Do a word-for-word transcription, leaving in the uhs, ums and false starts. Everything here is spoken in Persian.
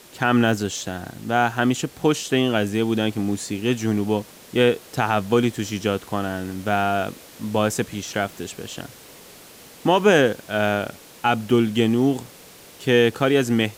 کم نذاشتن و همیشه پشت این قضیه بودن که موسیقی جنوبو یه تحولی توش ایجاد کنن و باعث پیشرفتش بشن. ما به عبدالگنوق که کاری از مهدی